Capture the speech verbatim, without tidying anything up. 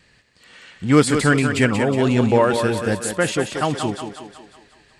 U S Attorney General William Barr says that special counsel